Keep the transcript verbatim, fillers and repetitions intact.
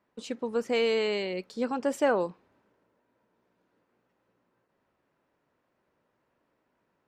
Tipo, você. O que que aconteceu?